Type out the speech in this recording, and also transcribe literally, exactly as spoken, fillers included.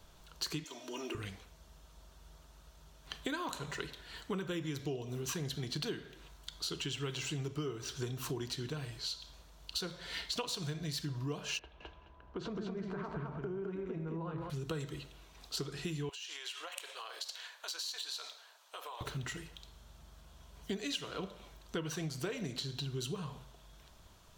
to keep them wondering. In our country, when a baby is born, there are things we need to do, such as registering the birth within forty-two days. So it's not something that needs to be rushed, but something that needs to happen early in the life of the baby, so that he or she is recognised as a citizen of our country. In Israel, there were things they needed to do as well.